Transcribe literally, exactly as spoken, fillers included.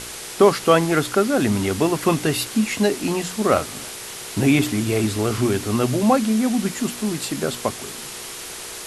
То, что они рассказали мне, было фантастично и несуразно. Но если я изложу это на бумаге, я буду чувствовать себя спокойно.